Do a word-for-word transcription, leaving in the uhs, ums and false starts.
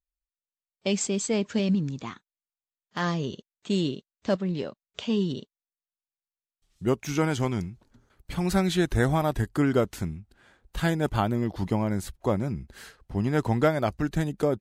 엑스에스에프엠입니다. I, D, W, K. 몇 주 전에 저는 평상시에 대화나 댓글 같은 타인의 반응을 구경하는 습관은 본인의 건강에 나쁠 테니까